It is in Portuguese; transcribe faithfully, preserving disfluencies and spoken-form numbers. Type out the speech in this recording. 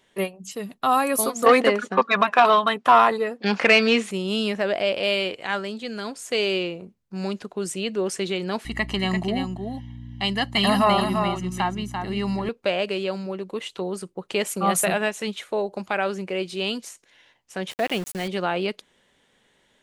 Gente, ai, eu Com sou doida pra certeza. comer macarrão na Itália. Um cremezinho, sabe? É, é- além de não ser muito cozido, ou seja, ele não fica aquele Fica aquele angu, angu. ainda tem o Aham, molho aham, mesmo, mesmo, sabe? E sabe? o molho pega e é um molho gostoso, porque assim, essa- Nossa. até se a gente for comparar os ingredientes, são diferentes, né, de lá e aqui.